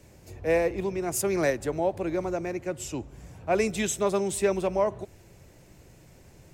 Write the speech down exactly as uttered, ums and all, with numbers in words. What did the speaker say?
é, iluminação em L E D, é o maior programa da América do Sul. Além disso, nós anunciamos a maior